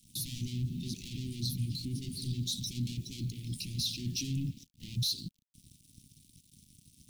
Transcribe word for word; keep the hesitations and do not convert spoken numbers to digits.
father, his idol was Vancouver Canucks play-by-play broadcaster Jim Robson.